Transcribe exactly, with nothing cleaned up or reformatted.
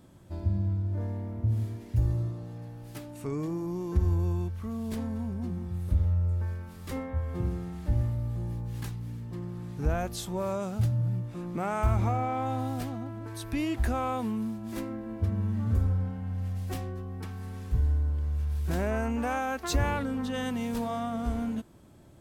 Foolproof, that's what my heart's become, and I challenge anyone